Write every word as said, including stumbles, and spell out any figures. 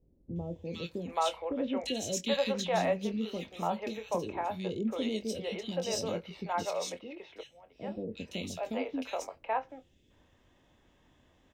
meget kort version. Meget kort version. Det, der så sker, er, at de meget hemmeligt får kæreste på via internettet, og de snakker om, at de skal slå moren ihjel. Og en dag så kommer kæresten